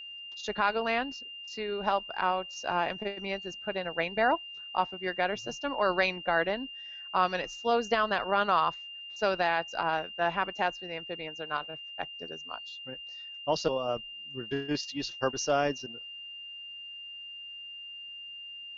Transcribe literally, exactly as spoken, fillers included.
Chicagoland, to help out uh, amphibians, is put in a rain barrel off of your gutter system, or a rain garden, um, and it slows down that runoff so that uh, the habitats for the amphibians are not affected as much. Right. Also, uh, reduced use of herbicides and